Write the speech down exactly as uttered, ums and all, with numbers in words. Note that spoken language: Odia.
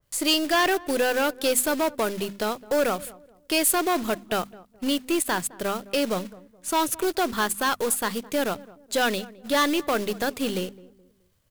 ଶ୍ରୀଙ୍ଗାରପୁରର କେଶବ ପଣ୍ଡିତ ଓରଫ କେଶବ ଭଟ୍ଟ ନୀତିଶାସ୍ତ୍ର ଏବଂ ସଂସ୍କୃତ ଭାଷା ଓ ସାହିତ୍ୟର ଜଣେ ଜ୍ଞାନୀ ପଣ୍ଡିତ ଥିଲେ।